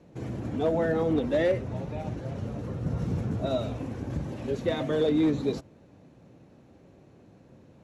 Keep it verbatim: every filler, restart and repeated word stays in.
Nowhere on the deck. Uh, this guy barely used this